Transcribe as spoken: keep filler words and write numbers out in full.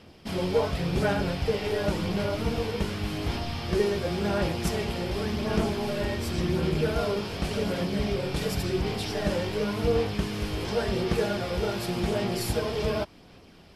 We're walking around like they don't know. Living life, taking it with nowhere to go. You're an ego just to reach that goal. When you're gonna learn to when you're so young.